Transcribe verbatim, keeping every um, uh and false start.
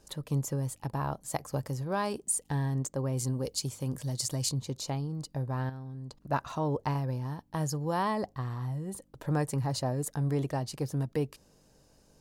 talking to us about sex workers' rights and the ways in which he thinks legislation should change around that whole area, as well as promoting her shows. I'm really glad she gives them a big